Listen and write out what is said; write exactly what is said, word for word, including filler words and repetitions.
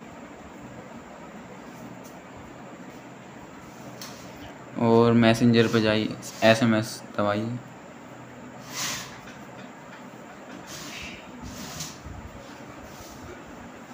और मैसेंजर पे जाइए, एसएमएस दबाइए।